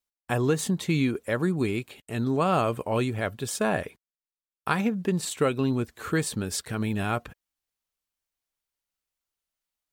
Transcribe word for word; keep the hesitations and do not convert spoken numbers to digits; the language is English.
I listen to you every week and love all you have to say. I have been struggling with Christmas coming up